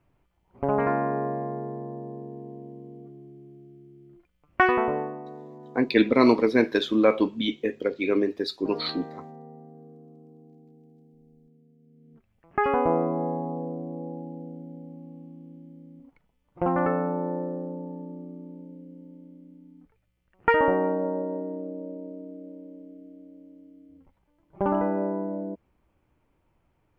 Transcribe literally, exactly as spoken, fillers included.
Anche il brano presente sul lato B è praticamente sconosciuta.